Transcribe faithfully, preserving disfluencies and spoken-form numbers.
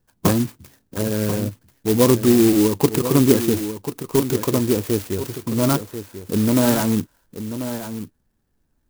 فاهم. آه وبرضو كرة القدم دي اساسي، كرة القدم دي اساسي ان انا ان انا يعني ان انا يعني